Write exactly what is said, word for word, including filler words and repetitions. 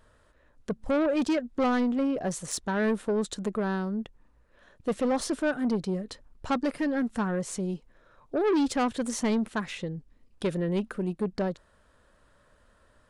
The poor idiot blindly as the sparrow falls to the ground. The philosopher and idiot, publican and Pharisee, all eat after the same fashion, given an equally good diet.